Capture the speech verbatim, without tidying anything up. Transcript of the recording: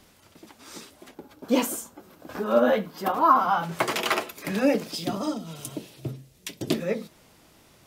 Yes! Good job! Good job! Good.